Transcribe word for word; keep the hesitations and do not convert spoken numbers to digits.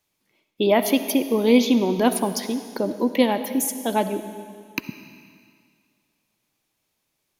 Et affectée au régiment d'infanterie comme opératrice radio.